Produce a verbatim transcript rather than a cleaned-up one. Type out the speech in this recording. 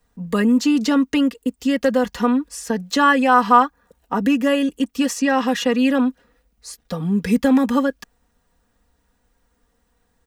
Bungee jumping इत्येतदर्थं सज्जायाः Abigail इत्यस्याः शरीरं स्तम्भितम् अभवत्।